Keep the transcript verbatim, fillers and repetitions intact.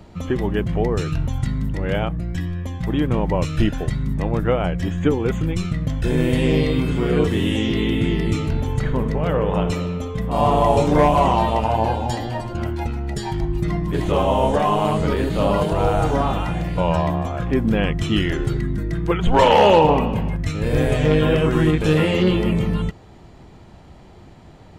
People get bored. Oh yeah? What do you know about people? Oh my god, you still listening? Things will be... It's going viral, huh? All wrong. It's all wrong, but it's alright. Aw, isn't that cute? But it's wrong! Everything